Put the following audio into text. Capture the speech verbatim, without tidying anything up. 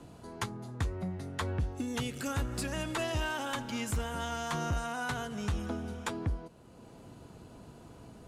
nikatembea gizani.